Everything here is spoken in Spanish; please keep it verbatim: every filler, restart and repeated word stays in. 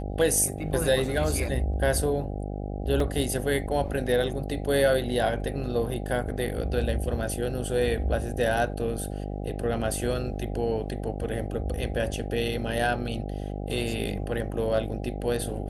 Pues, ¿Qué tipo pues de de ahí, cosas digamos, en hicieron? el caso, yo lo que hice fue como aprender algún tipo de habilidad tecnológica de, de la información, uso de bases de datos, eh, programación, tipo, tipo, por ejemplo, en P H P, Miami, eh, por ejemplo, algún tipo de, so-